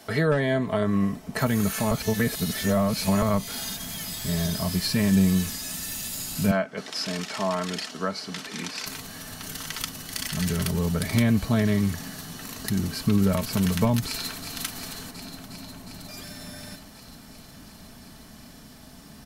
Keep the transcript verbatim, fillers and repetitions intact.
Here I am, I'm cutting the fossil base of the jaws up, and I'll be sanding that at the same time as the rest of the piece. I'm doing a little bit of hand planing to smooth out some of the bumps.